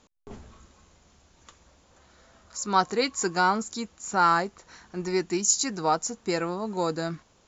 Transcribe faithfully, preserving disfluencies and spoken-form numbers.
смотреть цыганский сайт две тысячи двадцать первого года